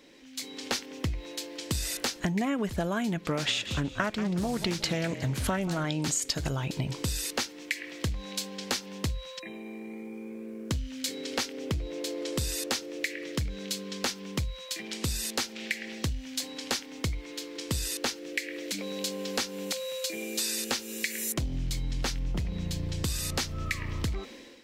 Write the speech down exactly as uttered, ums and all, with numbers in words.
And now with the liner brush, I'm adding more detail and fine lines to the lightning.